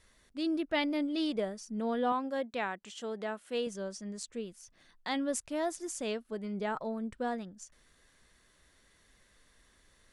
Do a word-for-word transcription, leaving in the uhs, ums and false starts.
The independent leaders no longer dared to show their faces in the streets and were scarcely safe within their own dwellings.